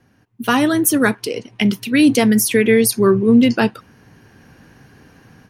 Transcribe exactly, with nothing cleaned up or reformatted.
Violence erupted, and three demonstrators were wounded by police.